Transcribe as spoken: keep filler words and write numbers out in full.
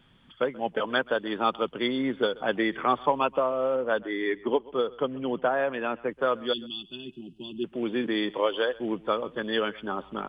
qui vont permettre à des entreprises, à des transformateurs, à des groupes communautaires, mais dans le secteur bioalimentaire, qui vont pouvoir déposer des projets pour obtenir un financement.